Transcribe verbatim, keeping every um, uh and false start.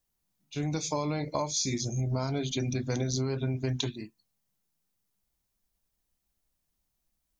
During the following off-season, he managed in the Venezuelan Winter League.